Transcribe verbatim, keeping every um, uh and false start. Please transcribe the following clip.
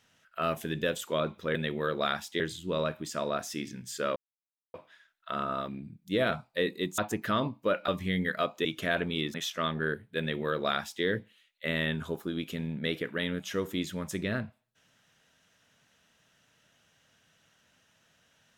uh, for the Dev Squad player than they were last year's as well, like we saw last season. So, um, yeah, it, it's not to come, but of hearing your update, Academy is stronger than they were last year. And hopefully we can make it rain with trophies once again.